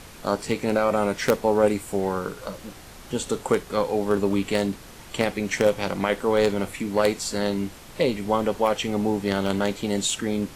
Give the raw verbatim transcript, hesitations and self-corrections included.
uh, taking it out on a trip already for uh, just a quick uh, over the weekend camping trip. Had a microwave and a few lights, and hey, wound up watching a movie on a nineteen inch screen